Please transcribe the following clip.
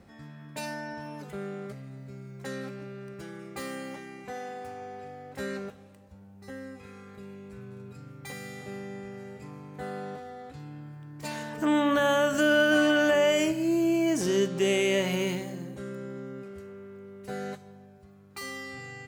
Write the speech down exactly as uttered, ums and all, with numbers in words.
Another lazy day ahead.